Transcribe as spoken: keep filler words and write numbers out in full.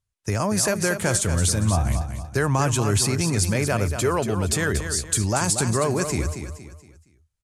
They always have their customers in mind. Their modular seating is made out of durable materials to last and grow with you.